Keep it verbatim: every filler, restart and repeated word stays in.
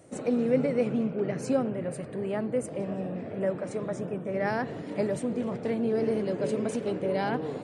El nivel de desvinculación de los estudiantes en la educación básica integrada, en los últimos tres niveles de la educación básica integrada,